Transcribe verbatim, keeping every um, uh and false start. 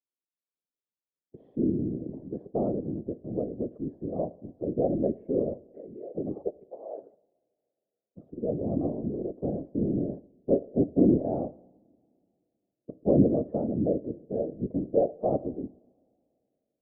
see the spiders in a different way, which we see often. So you got to make sure. What's we got going on here? They're playing C N N. But anyhow, the point that I'm trying to make is that you can vet properly